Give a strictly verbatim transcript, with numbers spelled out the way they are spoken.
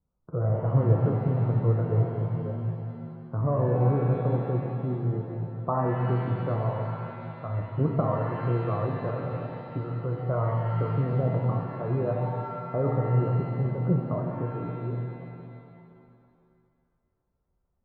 对，然后也是听很多的类型的，然后我有的时候会去发一些比较啊古早的一些老一点的，比如说像九十年代的港台乐，还有可能也会听得更早一些的音乐。